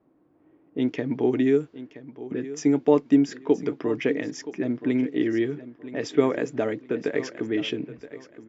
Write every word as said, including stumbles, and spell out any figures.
In Cambodia, in Cambodia, the Singapore team scoped the project and sampling area, as well as directed the excavation.